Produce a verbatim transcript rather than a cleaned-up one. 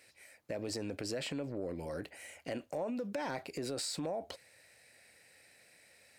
that was in the possession of Warlord, and on the back is a small